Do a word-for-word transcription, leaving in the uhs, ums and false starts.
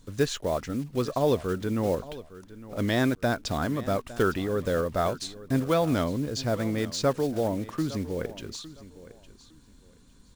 This squadron was Oliver de Noort, a man at that time about thirty or thereabouts, and well known as having made several long cruising voyages.